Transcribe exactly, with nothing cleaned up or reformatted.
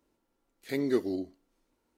Känguru